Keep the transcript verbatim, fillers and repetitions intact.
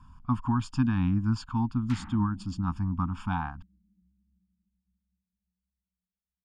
Of course, today, this cult of the Stuarts is nothing but a fad.